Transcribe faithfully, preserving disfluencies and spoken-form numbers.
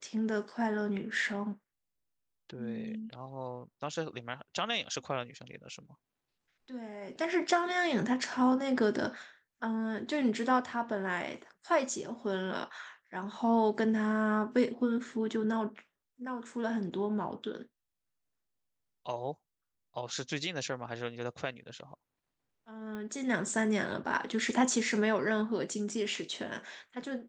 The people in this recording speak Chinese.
听的快乐女生。对，嗯，然后当时里面张靓颖是快乐女生里的是吗？对，但是张靓颖她超那个的，嗯，就你知道她本来快结婚了，然后跟她未婚夫就闹闹出了很多矛盾。哦，哦，是最近的事儿吗？还是你觉得快女的时候？嗯，近两三年了吧，就是她其实没有任何经济实权，她就